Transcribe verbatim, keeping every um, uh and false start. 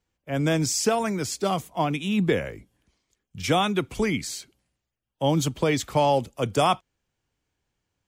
and then selling the stuff on eBay. John DePlease owns a place called Adopt.